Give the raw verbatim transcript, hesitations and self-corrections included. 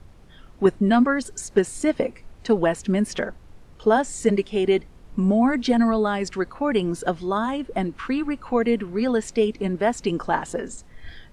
with numbers specific to Westminster, plus syndicated more generalized recordings of live and pre-recorded real estate investing classes,